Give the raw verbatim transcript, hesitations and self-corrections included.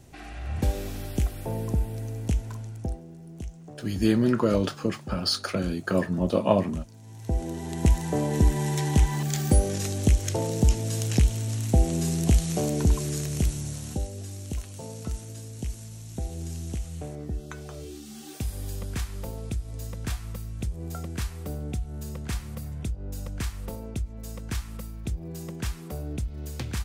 Dwi ddim yn gweld pwrpas creu gormod o ormod.